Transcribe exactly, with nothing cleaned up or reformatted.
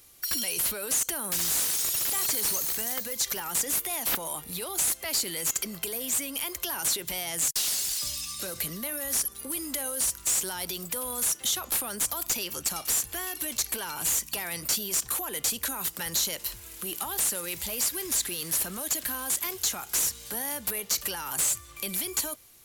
may throw stones. That is what Burbage Glass is there for. Your specialist in glazing and glass repairs. Broken mirrors, windows, sliding doors, shop fronts or tabletops. Burbage Glass guarantees quality craftsmanship. We also replace windscreens for motor cars and trucks. Burbage Glass in Windhoek.